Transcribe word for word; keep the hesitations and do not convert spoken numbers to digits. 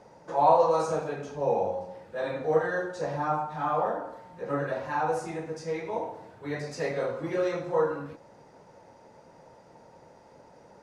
All of us have been told that in order to have power, in order to have a seat at the table, we have to take a really important